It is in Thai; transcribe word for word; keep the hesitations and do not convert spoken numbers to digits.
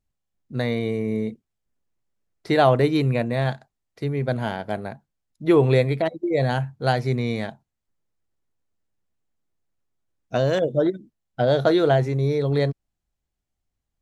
ในที่เราได้ยินกันเนี่ยที่มีปัญหากันอะอยู่โรงเรียนใกล้ๆพี่นะราชินีอะเออเขาอยู่เออเขาอยู่ราชินีโรงเรียน